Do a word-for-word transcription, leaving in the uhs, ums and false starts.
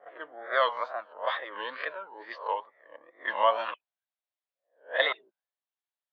يقعد مثلا واحد يومين كده ودي استواضع يعني يتمرن